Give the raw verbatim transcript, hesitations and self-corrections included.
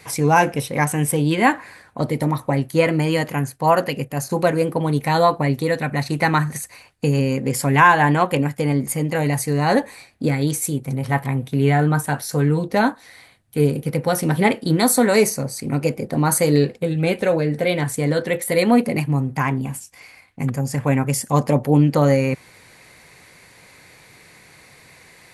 ciudad que llegas enseguida, o te tomas cualquier medio de transporte que está súper bien comunicado a cualquier otra playita más eh, desolada, ¿no? Que no esté en el centro de la ciudad, y ahí sí tenés la tranquilidad más absoluta que, que te puedas imaginar. Y no solo eso, sino que te tomás el, el metro o el tren hacia el otro extremo y tenés montañas. Entonces, bueno, que es otro punto de